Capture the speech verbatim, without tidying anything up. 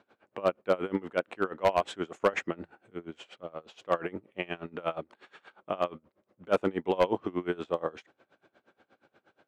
But uh, then we've got Kira Goss, who's a freshman, who's uh, starting, and uh, uh, Bethany Blow, who is our